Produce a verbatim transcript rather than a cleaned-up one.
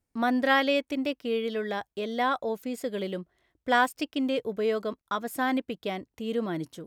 മന്ത്രാലയത്തിന്റെ കീഴിലുള്ള എല്ലാ ഓഫീസുകളിലും പ്ലാസ്റ്റിക്കിന്റെ ഉപയോഗം അവസാനിപ്പിക്കാൻ തീരുമാനിച്ചു.